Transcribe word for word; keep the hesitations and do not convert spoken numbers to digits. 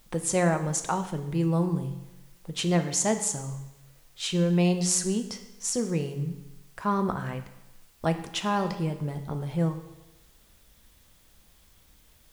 that Sarah must often be lonely, but she never said so. She remained sweet, serene, calm-eyed, like the child he had met on the hill.